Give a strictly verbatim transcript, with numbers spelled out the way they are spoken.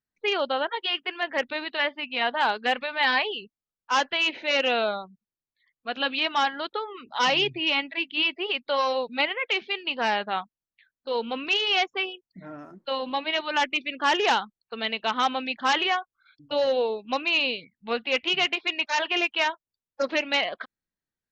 ऐसे ही होता था ना कि एक दिन मैं घर पे भी तो ऐसे किया था। घर पे मैं आई, आते ही फिर अ, मतलब ये मान लो तुम, आई हम्म, थी, एंट्री की थी, तो मैंने ना टिफिन नहीं खाया था। तो मम्मी ऐसे ही, हाँ। तो मम्मी ने बोला टिफिन खा लिया? तो मैंने कहा हाँ मम्मी खा लिया। तो मम्मी बोलती है ठीक है टिफिन निकाल के लेके आ। तो फिर मैं